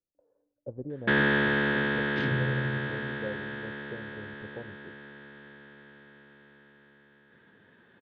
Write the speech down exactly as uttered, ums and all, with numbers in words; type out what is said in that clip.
A video network is a performances.